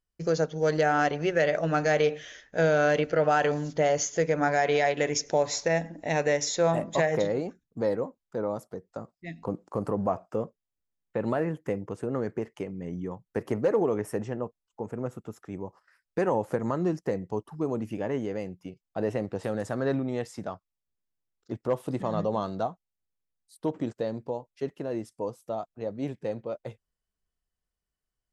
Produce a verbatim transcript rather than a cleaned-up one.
di cosa tu voglia rivivere o magari eh, riprovare un test che magari hai le risposte e adesso, Eh, cioè, tu- ok, vero, però aspetta, sì. con- controbatto. Fermare il tempo, secondo me, perché è meglio? Perché è vero quello che stai dicendo, confermo e sottoscrivo, però fermando il tempo tu puoi modificare gli eventi. Ad esempio, se è un esame dell'università, il prof ti fa una Mhm. domanda, stoppi il tempo, cerchi la risposta, riavvii il tempo e